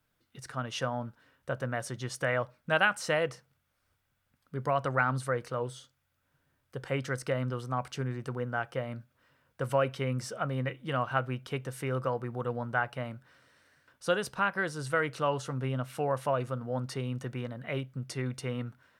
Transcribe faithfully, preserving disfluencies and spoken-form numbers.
it's kind of shown that the message is stale. Now, that said, we brought the Rams very close. The Patriots game, there was an opportunity to win that game. The Vikings, I mean, you know, had we kicked a field goal, we would have won that game. So this Packers is very close from being a four or five and one team to being an eight and two team.